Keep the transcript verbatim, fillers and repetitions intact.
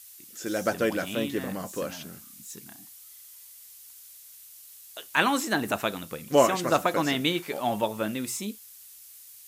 C'est la bataille c'est moyen, de la fin qui est vraiment poche. C'est la... Allons-y dans les affaires qu'on n'a pas aimées. Ouais, si on a des affaires qu'on a aimées, on va revenir aussi.